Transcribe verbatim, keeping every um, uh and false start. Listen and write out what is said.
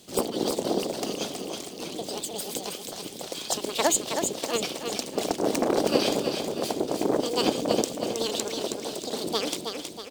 Terus, terus, terus.